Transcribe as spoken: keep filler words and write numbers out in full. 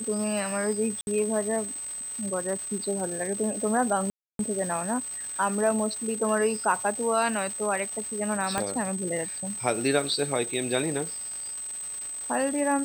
তুমি আমার ওই যে ঘিয়ে ভাজা গজা খিচে ভালো লাগে। তুমি তোমরা গাঙ্গুলি থেকে নাও না? আমরা মোস্টলি তোমার ওই কাকাতুয়া নয়তো আরেকটা কি যেন নাম আছে, আমি ভুলে যাচ্ছি। হালদিরামসে হয় কি আমি জানি না। হালদিরাম